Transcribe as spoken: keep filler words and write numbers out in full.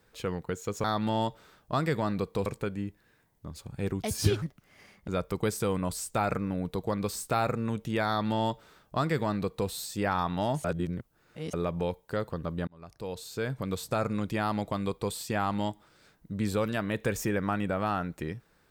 diciamo questa samo, o anche quando torta di, non so, eruzione. Esatto, questo è uno starnuto, quando starnutiamo, o anche quando tossiamo, alla bocca, quando abbiamo la tosse, quando starnutiamo, quando tossiamo, bisogna mettersi le mani davanti.